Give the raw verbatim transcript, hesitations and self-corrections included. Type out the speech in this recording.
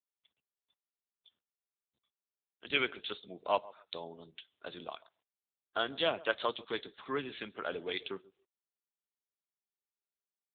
And here we could just move up, down, and as you like. And yeah, that's how to create a pretty simple elevator.